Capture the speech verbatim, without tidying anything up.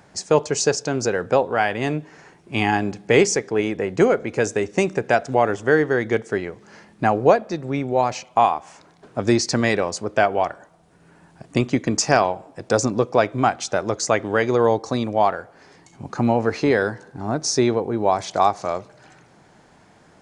These filter systems that are built right in, and basically they do it because they think that that water is very, very good for you. Now, what did we wash off of these tomatoes with that water? I think you can tell it doesn't look like much. That looks like regular old clean water. We'll come over here. Now let's see what we washed off of.